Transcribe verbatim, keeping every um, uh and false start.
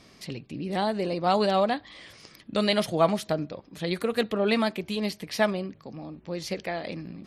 selectividad de la I V A U de ahora, donde nos jugamos tanto. O sea, yo creo que el problema que tiene este examen, como puede ser en